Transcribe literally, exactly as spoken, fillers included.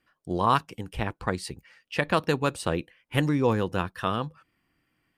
lock and cap pricing. Check out their website, henry oil dot com.